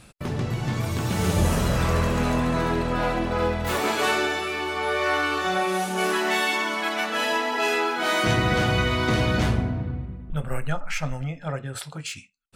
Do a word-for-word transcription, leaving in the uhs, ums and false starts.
Доброго дня, шановні радіослухачі!